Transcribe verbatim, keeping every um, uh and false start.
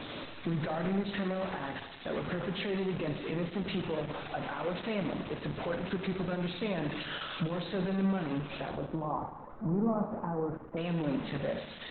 Regarding these criminal acts that were perpetrated against innocent people of our family, it's important for people to understand, more so than the money that was lost. We lost our family to this.